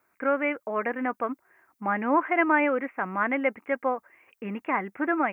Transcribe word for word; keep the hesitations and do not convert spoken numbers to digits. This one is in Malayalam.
മൈക്രോവേവ് ഓർഡറിനൊപ്പം മനോഹരമായ ഒരു സമ്മാനം ലഭിച്ചപ്പോൾ എനിക്ക് അത്ഭുതമായി.